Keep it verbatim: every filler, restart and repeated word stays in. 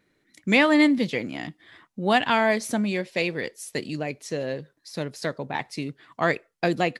Maryland and Virginia. What are some of your favorites that you like to sort of circle back to, or, or like